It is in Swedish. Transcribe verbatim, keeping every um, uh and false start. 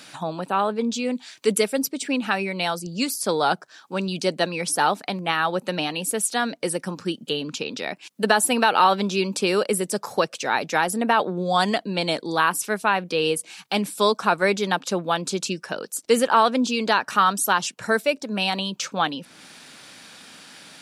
home with Olive and June, the difference between how your nails used to look when you did them yourself and now with the Mani system is a complete game changer. The best thing about Olive and June too is it's a quick dry. Dries in about one minute, lasts for five days, and full coverage in up to one to two coats. Visit olive and june dot com slash perfect mani twenty.